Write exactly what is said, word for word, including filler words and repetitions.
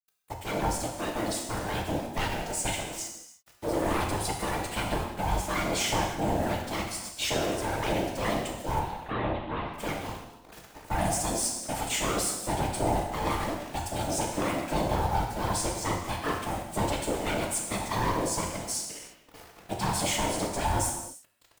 The candlestick purpose for making better decisions. The right of the current candle will find a short numeric text showing the remaining time to flow behind the right candle. For instance, if it shows thirty-two eleven, it means the current candle will close exactly after thirty-two minutes and eleven seconds. It also shows the tails